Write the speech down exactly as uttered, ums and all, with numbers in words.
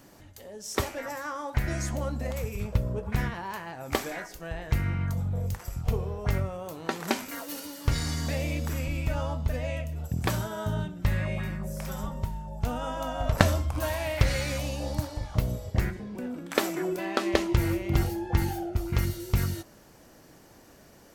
Stepping out this one day with my best friend. Oh, baby, oh baby, done made some other play with another man.